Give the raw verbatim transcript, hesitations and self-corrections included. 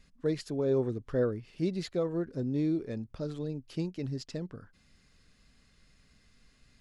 raced away over the prairie, he discovered a new and puzzling kink in his temper.